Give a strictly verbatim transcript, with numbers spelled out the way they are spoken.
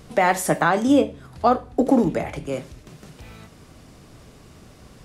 पैर सटा लिए और उकड़ू बैठ गए।